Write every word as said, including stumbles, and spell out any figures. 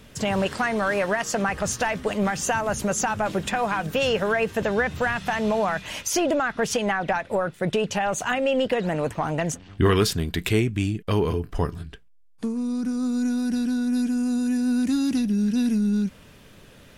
Naomi Klein, Maria Ressa, Michael Stipe, Wynton Marsalis, Masaba Butoha, V, Hooray for the Riff Raff, and more. See democracy now dot org for details. I'm Amy Goodman with Juan Gonzalez. You're listening to K B O O Portland.